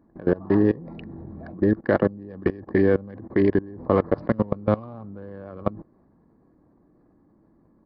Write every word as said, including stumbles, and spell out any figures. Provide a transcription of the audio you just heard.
அது அப்படியே அப்படியே கரைஞ்சி அப்படியே தெரியாத மாதிரி போயிடுது. பல கஷ்டங்கள் வந்தாலும் அந்த அதெல்லாம்